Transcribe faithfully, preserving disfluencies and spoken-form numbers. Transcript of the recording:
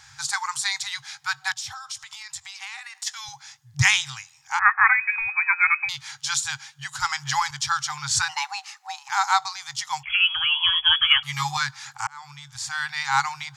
Understand what I'm saying to you? The, the church began to be added to daily. Just to, you come and join the church on a Sunday. We, we, I, I believe that you're going to, you know what? I don't need the Saturday. I don't need